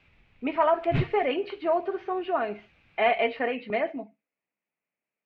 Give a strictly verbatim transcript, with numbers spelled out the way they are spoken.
Me falaram que é diferente de outros São Joões. É, é diferente mesmo?